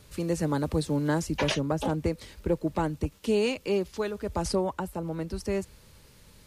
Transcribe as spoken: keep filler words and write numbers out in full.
fin de semana pues una situación bastante preocupante. ¿Qué eh, fue lo que pasó hasta el momento ustedes?